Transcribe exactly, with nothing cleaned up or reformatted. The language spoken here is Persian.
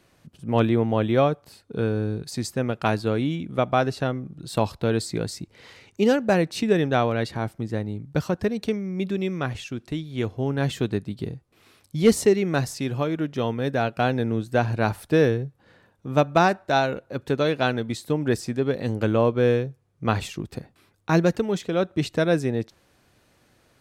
مالی و مالیات، سیستم قضایی و بعدش هم ساختار سیاسی. اینا رو برای چی داریم درباره‌اش حرف میزنیم؟ به خاطر اینکه میدونیم مشروطه یهو نشده دیگه. یه سری مسیرهایی رو جامعه در قرن نوزدهم رفته و بعد در ابتدای قرن بیستم رسیده به انقلاب مشروطه. البته مشکلات بیشتر از اینه.